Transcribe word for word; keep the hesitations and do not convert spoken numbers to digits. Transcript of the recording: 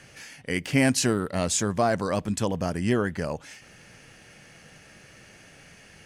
a cancer uh, survivor up until about a year ago.